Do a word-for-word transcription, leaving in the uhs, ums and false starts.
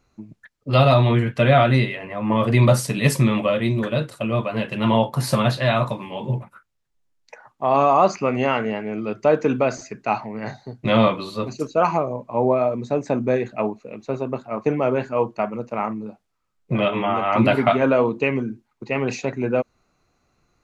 لا لا، هم مش بيتريقوا عليه يعني، هم واخدين بس الاسم مغيرين ولاد خلوها بنات، انما هو القصه ملهاش اي علاقه بالموضوع. اه اصلا يعني يعني التايتل بس بتاعهم يعني. اه بس بالظبط. بصراحة هو مسلسل بايخ او مسلسل بايخ او فيلم بايخ او بتاع بنات العم ده. لا، ما يعني انك تجيب عندك حق. رجالة وتعمل وتعمل الشكل ده.